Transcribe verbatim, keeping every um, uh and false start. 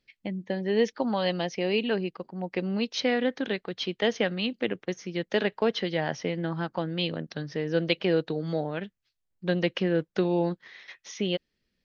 Entonces es como demasiado ilógico, como que muy chévere tu recochita hacia mí, pero pues si yo te recocho ya se enoja conmigo. Entonces, ¿dónde quedó tu humor? ¿Dónde quedó tu... Sí,